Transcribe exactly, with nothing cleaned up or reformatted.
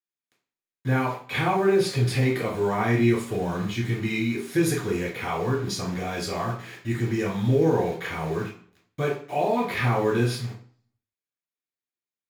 Now, cowardice can take a variety of forms. You can be physically a coward, and some guys are. You can be a moral coward. But all cowardice